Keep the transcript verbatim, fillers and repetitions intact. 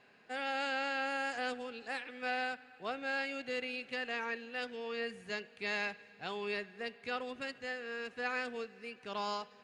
جاءه الأعمى وما يدريك لعله يزكى أو يذكر فتنفعه الذكرى